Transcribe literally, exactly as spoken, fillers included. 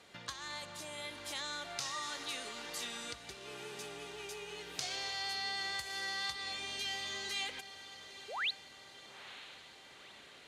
I can count on you to be there. You live